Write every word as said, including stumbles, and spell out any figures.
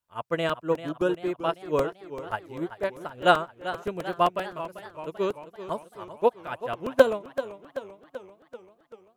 आपणे आपलो Google pay password हाजी विकप्याक सांगला अशें म्हज्या बापायन म्हाका सांगतकच हांव सामको काचाबूल जालो.